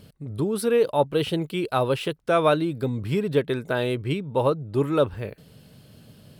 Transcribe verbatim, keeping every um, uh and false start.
दूसरे ऑपरेशन की आवश्यकता वाली गंभीर जटिलताएँ भी बहुत दुर्लभ हैं।